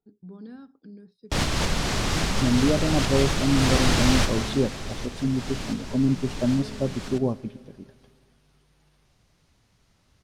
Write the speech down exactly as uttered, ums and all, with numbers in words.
Bonheur ne fait Mendiaren aprobetxamendaren gaineko auziak jasotzen dituzten dokumentu espainolezkoak ditugu agintaritzat.